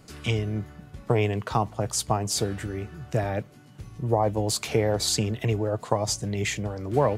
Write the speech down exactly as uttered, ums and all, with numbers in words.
in brain and complex spine surgery that rivals care seen anywhere across the nation or in the world.